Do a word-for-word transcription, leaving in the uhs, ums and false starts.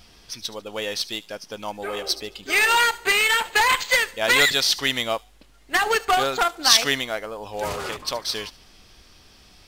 listen to what the way I speak. That's the normal way of speaking. You are being offensive! Yeah, you're just screaming up. Now we both you're talk nice. Screaming like a little whore. Okay, talk serious.